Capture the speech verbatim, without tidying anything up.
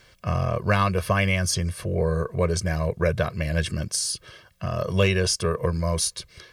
uh, round of financing for what is now Red Dot Management's uh, latest or, or most